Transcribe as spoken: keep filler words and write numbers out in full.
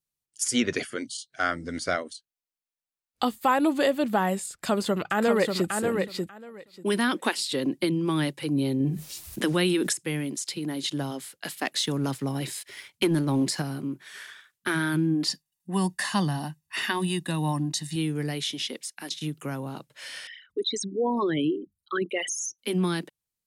see the difference um, themselves. Our final bit of advice comes from Anna comes Richardson. From Anna Richardson. Without question, in my opinion, the way you experience teenage love affects your love life in the long term and will colour how you go on to view relationships as you grow up, which is why, I guess, in my opinion,